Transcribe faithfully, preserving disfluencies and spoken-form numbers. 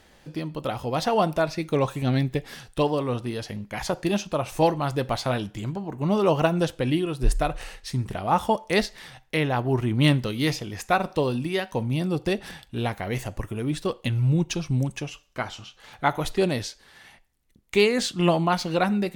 tiempo trabajo, vas a aguantar psicológicamente todos los días en casa, tienes otras formas de pasar el tiempo, porque uno de los grandes peligros de estar sin trabajo es el aburrimiento y es el estar todo el día comiéndote la cabeza, porque lo he visto en muchos, muchos casos. La cuestión es, ¿qué es lo más grande